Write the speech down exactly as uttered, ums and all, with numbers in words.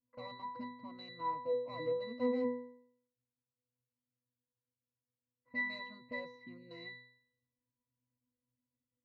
Ela não cantou nem nada. Olha, mas eu estava foi mesmo péssimo, né?